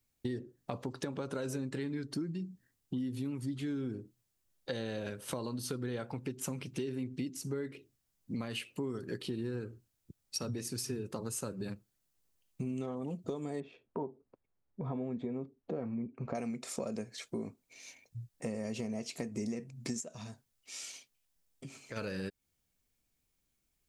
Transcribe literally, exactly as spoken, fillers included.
E há pouco tempo atrás eu entrei no YouTube e vi um vídeo é, falando sobre a competição que teve em Pittsburgh, mas, pô, eu queria saber se você tava sabendo. Não, não tô, mas, pô, o Ramondino tá é mui- um cara muito foda. Tipo, é, a genética dele é bizarra. Cara, é